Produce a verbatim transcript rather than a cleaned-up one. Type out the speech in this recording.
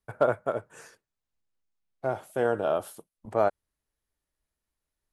Uh, fair enough, but